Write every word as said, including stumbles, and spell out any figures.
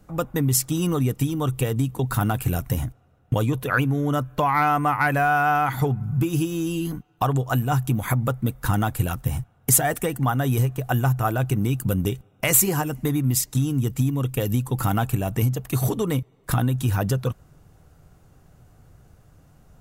मोहब्बत में मिस्कीन और यतीम और कैदी को खाना खिलाते हैं। वयुतइमून अत्तआम अला हुब्बिही, और वो अल्लाह की मोहब्बत में खाना खिलाते हैं। इस आयत का एक माना यह है कि अल्लाह ताला के नेक बंदे ऐसी हालत में भी मिस्कीन, यतीम और कैदी को खाना खिलाते हैं जबकि खुद उन्हें खाने की हाजत और